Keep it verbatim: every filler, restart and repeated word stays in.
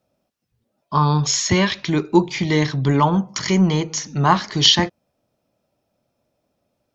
Un cercle oculaire blanc très net marque chaque